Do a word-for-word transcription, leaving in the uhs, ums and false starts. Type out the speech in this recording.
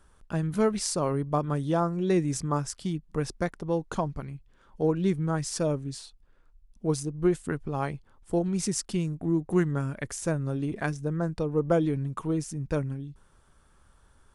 I'm very sorry, but my young ladies must keep respectable company, or leave my service," was the brief reply, for Missus King grew grimmer externally as the mental rebellion increased internally.